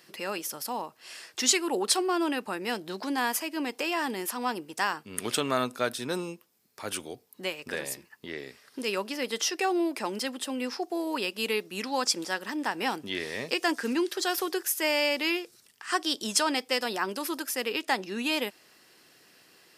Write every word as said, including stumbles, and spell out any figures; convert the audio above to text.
되어 있어서 주식으로 오천만 원을 벌면 누구나 세금을 떼야 하는 상황입니다. 음, 오천만 원까지는 봐주고. 네, 그렇습니다. 네, 예. 근데 여기서 이제 추경호 경제부총리 후보 얘기를 미루어 짐작을 한다면 예. 일단 금융투자소득세를 하기 이전에 떼던 양도소득세를 일단 유예를